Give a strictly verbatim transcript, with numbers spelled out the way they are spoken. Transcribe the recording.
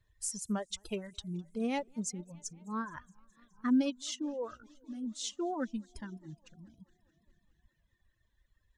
as much care to me dead as he was alive. I made sure, made sure he'd come after me.